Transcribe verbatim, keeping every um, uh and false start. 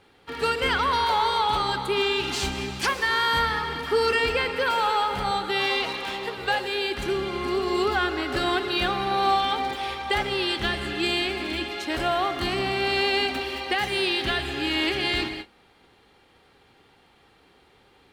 گل آتیش تنم کوره داغه، ولی تو همه دنیا دریغ از یک چراغه، دریغ از یک